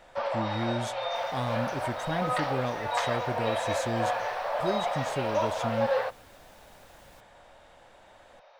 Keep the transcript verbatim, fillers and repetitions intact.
you use. Um, if you're trying to figure out what sarcoidosis is, please consider listening.